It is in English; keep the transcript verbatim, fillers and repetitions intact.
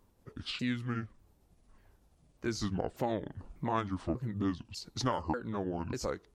Excuse me? This is my phone. Mind your fucking business. It's not hurting no one. It's like,